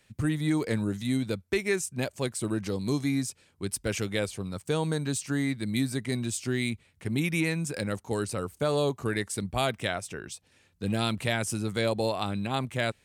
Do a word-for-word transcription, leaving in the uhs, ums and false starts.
preview and review the biggest Netflix original movies with special guests from the film industry, the music industry, comedians, and of course our fellow critics and podcasters. The Nomcast is available on Nomcast